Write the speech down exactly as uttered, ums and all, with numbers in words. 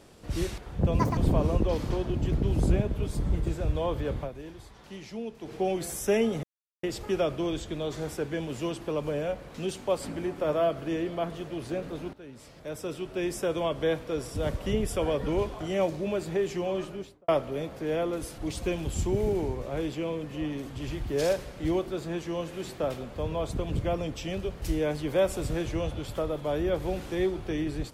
E então nós estamos falando ao todo de duzentos e dezenove aparelhos que, junto com os cem respiradores que nós recebemos hoje pela manhã, nos possibilitará abrir aí mais de duzentas U T Is. Essas U T Is serão abertas aqui em Salvador e em algumas regiões do estado, entre elas o extremo sul, a região de, de Jiquié e outras regiões do estado. Então nós estamos garantindo que as diversas regiões do estado da Bahia vão ter U T Is